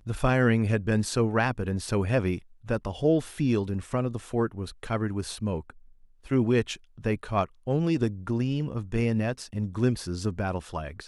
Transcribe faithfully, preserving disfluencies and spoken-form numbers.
The firing had been so rapid and so heavy that the whole field in front of the fort was covered with smoke, through which they caught only the gleam of bayonets and glimpses of battle flags.